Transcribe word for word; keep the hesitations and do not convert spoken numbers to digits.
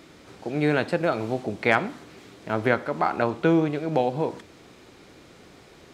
cũng như là chất lượng vô cùng kém. À, việc các bạn đầu tư những cái bộ hộp